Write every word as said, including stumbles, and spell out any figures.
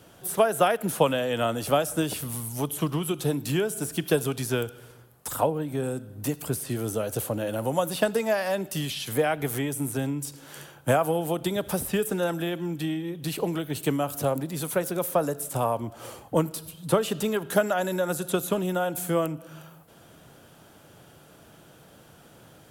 zwei Seiten von erinnern. Ich weiß nicht, wozu du so tendierst. Es gibt ja so diese traurige, depressive Seite von erinnern, wo man sich an Dinge erinnert, die schwer gewesen sind, ja, wo, wo Dinge passiert sind in deinem Leben, die dich unglücklich gemacht haben, die dich so vielleicht sogar verletzt haben. Und solche Dinge können einen in eine Situation hineinführen,